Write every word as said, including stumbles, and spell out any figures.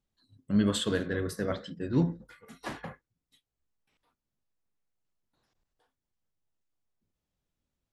Non mi posso perdere queste partite, tu?